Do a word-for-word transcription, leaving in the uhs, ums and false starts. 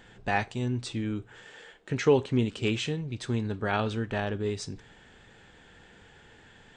backend to control communication between the browser, database, and